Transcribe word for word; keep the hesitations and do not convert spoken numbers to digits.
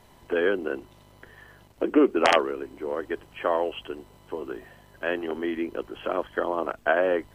there, and then a group that I really enjoy. I get to Charleston for the annual meeting of the South Carolina Ag